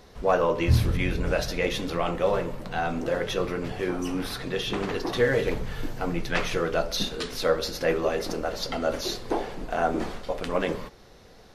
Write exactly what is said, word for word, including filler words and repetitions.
While all these reviews and investigations are ongoing, um, there are children whose condition is deteriorating, and we need to make sure that the service is stabilised and that it's, and that it's um, up and running.